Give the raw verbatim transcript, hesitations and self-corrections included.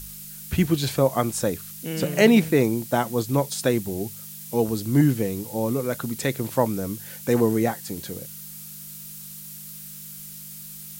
people just felt unsafe. Mm. So anything that was not stable or was moving or looked like could be taken from them, they were reacting to it.